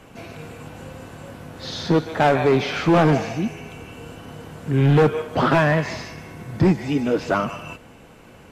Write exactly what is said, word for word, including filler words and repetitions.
ce qu'avait choisi le prince des innocents.